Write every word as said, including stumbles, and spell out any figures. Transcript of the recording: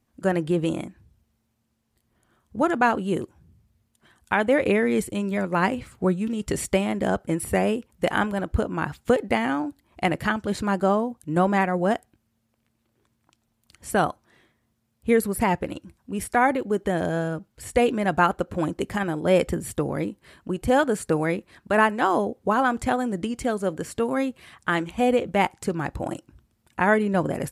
going to give in? What about you? Are there areas in your life where you need to stand up and say that I'm going to put my foot down and accomplish my goal no matter what? So here's what's happening. We started with the statement about the point that kind of led to the story. We tell the story, but I know while I'm telling the details of the story, I'm headed back to my point. I already know that. It's